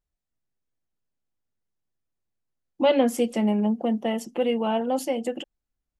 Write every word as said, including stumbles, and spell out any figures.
Bueno, sí, teniendo en cuenta eso, pero igual, no sé, yo creo